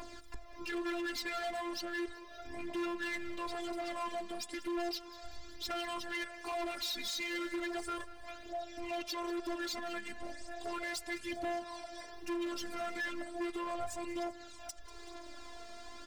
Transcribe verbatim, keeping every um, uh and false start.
Que una universidad vamos a ir, un tío lindo, se le fueron dos títulos, seis mil dólares y sí, el que tienen que hacer mucho ruido que sale el equipo. Con este equipo, yo creo que se gana el juego a fondo.